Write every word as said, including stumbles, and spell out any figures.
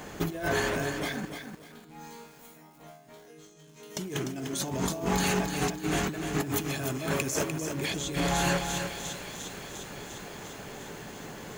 كثير من المسابقات التي لم يكن فيها مركز أول بحجة